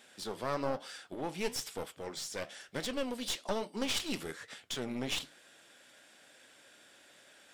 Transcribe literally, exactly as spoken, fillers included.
łowiectwo w Polsce. Będziemy mówić o myśliwych. Czy myśl